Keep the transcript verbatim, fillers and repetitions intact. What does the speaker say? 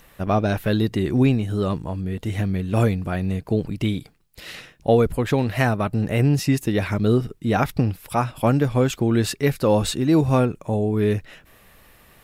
Der var i hvert fald lidt uenighed om, om det her med løgn var en god idé. Og produktionen her var den anden sidste, jeg har med i aften fra Rønde Højskoles efterårs elevhold, og øh,